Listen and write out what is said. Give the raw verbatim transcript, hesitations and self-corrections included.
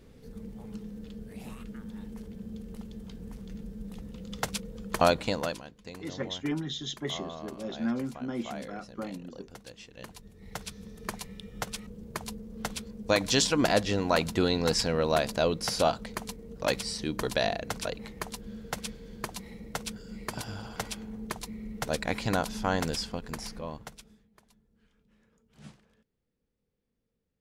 Oh, I can't light my thing. It's no extremely more. suspicious uh, that there's no information about brains. That... Put that shit in. Like, just imagine like doing this in real life. That would suck, like super bad. Like, uh, like I cannot find this fucking skull.